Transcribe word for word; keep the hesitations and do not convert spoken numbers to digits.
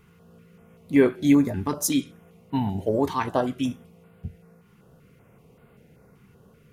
若要人不知，唔好太低 B